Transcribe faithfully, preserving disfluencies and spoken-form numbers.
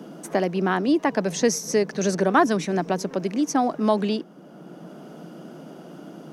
z telebimami, tak aby wszyscy, którzy zgromadzą się na placu pod Iglicą, mogli